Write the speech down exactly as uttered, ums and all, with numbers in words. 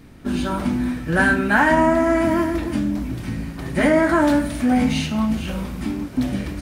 La mer, des reflets changeants.